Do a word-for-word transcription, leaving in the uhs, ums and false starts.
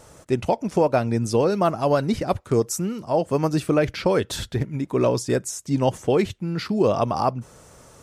Den Trockenvorgang, den soll man aber nicht abkürzen, auch wenn man sich vielleicht scheut, dem Nikolaus jetzt die noch feuchten Schuhe am Abend